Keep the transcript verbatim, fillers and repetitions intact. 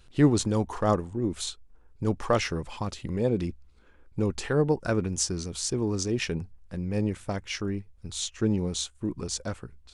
Here was no crowd of roofs, no pressure of hot humanity, no terrible evidences of civilization and manufactory and strenuous, fruitless effort.